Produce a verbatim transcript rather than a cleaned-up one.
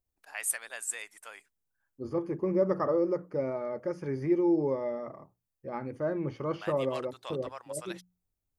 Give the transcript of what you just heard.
انت عايز تعملها ازاي دي طيب؟ بالظبط، يكون جايب لك عربيه يقول لك آه، كسر زيرو، آه، يعني فاهم، مش ما رشه دي ولا ولا برضو ولا تعتبر مصالح بتاع.